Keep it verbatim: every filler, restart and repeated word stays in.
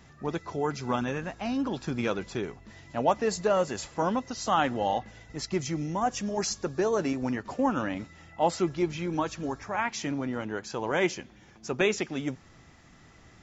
where the cords run at an angle to the other two. Now what this does is firm up the sidewall. This gives you much more stability when you're cornering. Also gives you much more traction when you're under acceleration. So basically, you've